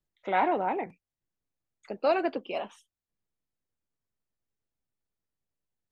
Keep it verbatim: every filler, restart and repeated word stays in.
Claro, dale. Con todo lo que tú quieras.